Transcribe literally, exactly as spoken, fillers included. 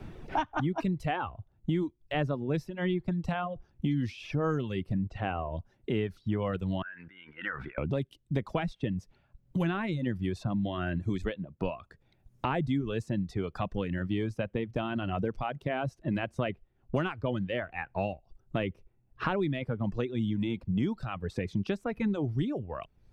You can tell. You, as a listener, you can tell. You surely can tell if you're the one being interviewed. Like the questions, when I interview someone who's written a book, I do listen to a couple interviews that they've done on other podcasts. And that's like, we're not going there at all. Like, how do we make a completely unique new conversation, just like in the real world?